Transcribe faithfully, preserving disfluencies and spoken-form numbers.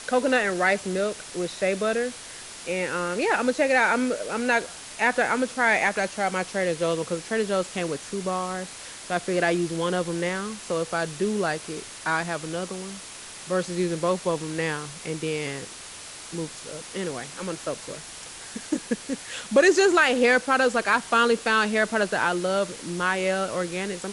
coconut and rice milk with shea butter. And um, yeah, I'm gonna check it out. I'm I'm not after I'm gonna try it after I try my Trader Joe's one, because Trader Joe's came with two bars, so I figured I use one of them now. So if I do like it, I have another one versus using both of them now and then move stuff. Anyway, I'm on the soap tour. But it's just like hair products. Like I finally found hair products that I love. Mielle Organics. I'm